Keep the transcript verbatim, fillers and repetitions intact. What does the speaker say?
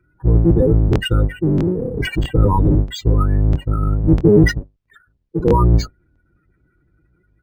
موجودة اكتشاف في استشفاء العضلات الصناعية، فدي كويسة. وطبعا